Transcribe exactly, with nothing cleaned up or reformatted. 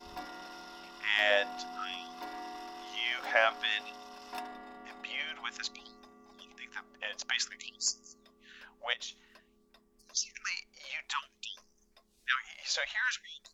and you have been imbued with this power. You think that it's basically peace, which basically you don't do. Now, so here's